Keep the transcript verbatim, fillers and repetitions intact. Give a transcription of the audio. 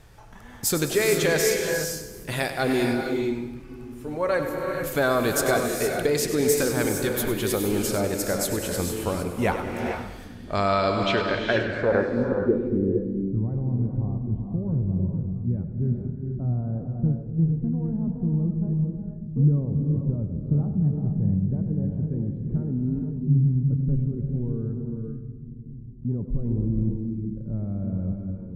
So the J H S, ha- I mean, from what I've found, it's got, it basically instead of having dip switches on the inside, it's got switches on the front. Yeah. Uh, which are, as you said, are right along the top. There's four of them. Yeah. There's, uh, does the Extendor have the low cut switch? No, it doesn't. So that's an extra thing. That's an extra thing, which is kind of neat, mm-hmm. especially for, you know, playing leads. Uh,